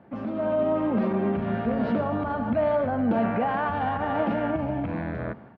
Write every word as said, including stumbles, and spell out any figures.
You're my fella, my guy.